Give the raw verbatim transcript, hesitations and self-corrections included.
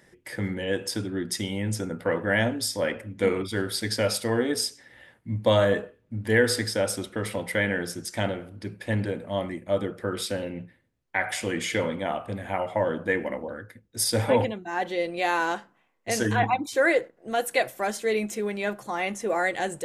commit to the routines and the programs, like those are success stories. But their success as personal trainers, it's kind of dependent on the other person actually showing up and how hard they want to work. I can So, imagine, yeah. so And I, you, I'm sure it must get frustrating too when you have clients who aren't as